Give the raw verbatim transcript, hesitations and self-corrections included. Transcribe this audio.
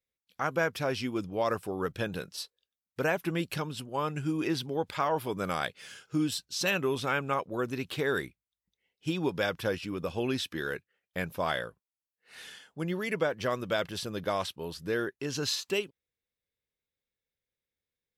I baptize you with water for repentance, but after me comes one who is more powerful than I, whose sandals I am not worthy to carry. He will baptize you with the Holy Spirit and fire." When you read about John the Baptist in the Gospels, there is a statement